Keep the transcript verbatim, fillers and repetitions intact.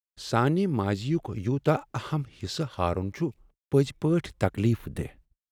سانہِ ماضی یُک یوٗتاہ اہم حصہٕ ہارُن چُھ پٔزۍ پٲٹھۍ تکلیف دہ ۔